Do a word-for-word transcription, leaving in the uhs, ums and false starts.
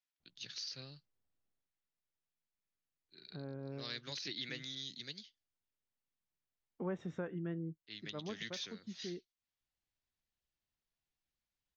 Je peux dire ça. Euh, euh, noir et blanc, c'est Imani. Imani Ouais, c'est ça, Imani. Et Imani bah, moi, j'ai pas trop kiffé.